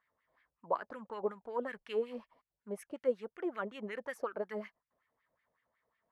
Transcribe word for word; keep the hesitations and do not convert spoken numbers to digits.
Bathroom போகணும் போல இருக்கே. மிஸ் கிட்ட எப்படி வண்டிய நிறுத்த சொல்றது?